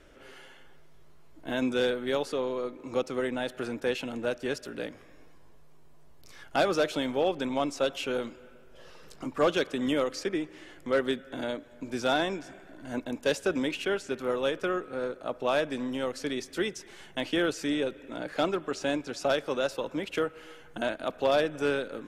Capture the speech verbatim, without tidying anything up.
And uh, we also got a very nice presentation on that yesterday. I was actually involved in one such uh, project in New York City where we uh, designed and, and tested mixtures that were later uh, applied in New York City streets. And here you see a one hundred percent recycled asphalt mixture uh, applied uh,